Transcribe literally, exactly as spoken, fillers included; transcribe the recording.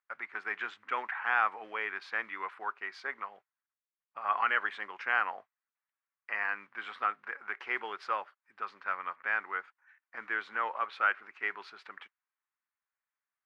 because they just don't have a way to send you a four K signal uh, on every single channel. And there's just not, the, the cable itself, it doesn't have enough bandwidth, and there's no upside for the cable system to